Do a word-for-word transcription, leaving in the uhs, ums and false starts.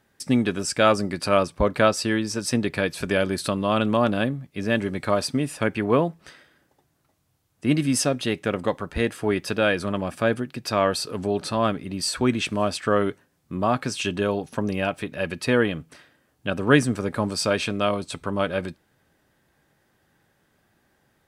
Listening to the Scars and Guitars podcast series that syndicates for the A-List Online, and my name is Andrew Mackay-Smith. Hope you're well. The interview subject that I've got prepared for you today is one of my favourite guitarists of all time. It is Swedish maestro Marcus Gerdell from the outfit Avatarium. Now, the reason for the conversation, though, is to promote Avatarium.